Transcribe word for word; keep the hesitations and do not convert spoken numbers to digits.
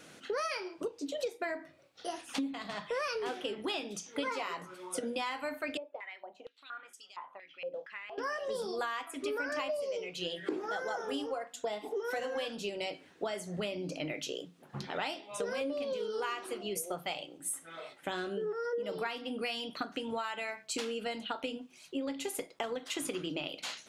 Wind. Oh, did you just burp? Yes. Wind. Okay, wind. Good wind. job. So never forget that. I want you to promise me that, third grade, okay? Mommy. There's lots of different Mommy. types of energy, but what we worked with for the wind unit was wind energy. All right? So wind can do lots of useful things, from you know grinding grain, pumping water, to even helping electricity electricity be made.